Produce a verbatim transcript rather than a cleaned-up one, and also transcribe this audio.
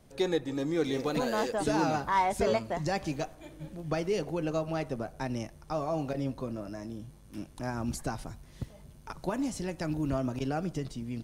Kennedy na mio limpa na ah selector Jackie by the go laga mwaita ba ane au au ngani mkono nani ah Mustafa kwani selector nguno magilami ten T V